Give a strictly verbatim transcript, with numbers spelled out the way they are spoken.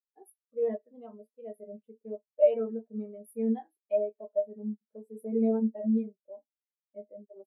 primero tendríamos que ir a hacer un chequeo, pero lo que me mencionas, eh, toca hacer un proceso de levantamiento, eh, tendremos